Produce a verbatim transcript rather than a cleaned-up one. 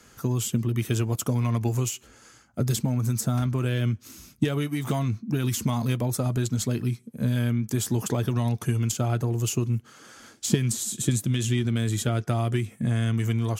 simply because of what's going on above us at this moment in time. But um, yeah, we, we've gone really smartly about our business lately. Um, this looks like a Ronald Koeman side all of a sudden. Since since the misery of the Merseyside derby, um, we've only lost